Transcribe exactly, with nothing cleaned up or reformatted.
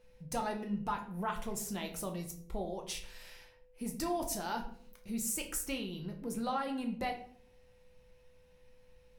diamondback rattlesnakes on his porch. His daughter, who's sixteen, was lying in bed...